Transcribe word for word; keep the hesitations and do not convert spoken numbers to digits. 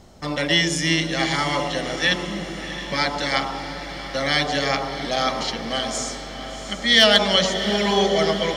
Maandalizi ya hawa vijana zetu kupata daraja la ushemasi. Na pia ni washukuru wana